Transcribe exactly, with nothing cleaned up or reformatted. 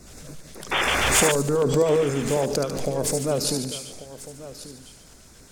For dear brothers who brought that powerful message.